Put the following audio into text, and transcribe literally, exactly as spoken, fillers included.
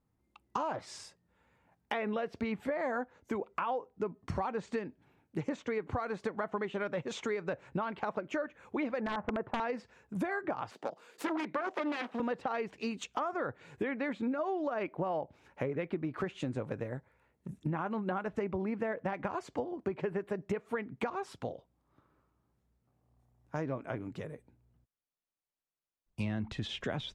us. And let's be fair, throughout the Protestant, the history of Protestant Reformation, or the history of the non-Catholic Church, we have anathematized their gospel. So we both anathematized each other. There, there's no like, well, hey, they could be Christians over there. Not, not if they believe their, that gospel, because it's a different gospel. I don't, I don't get it. And to stress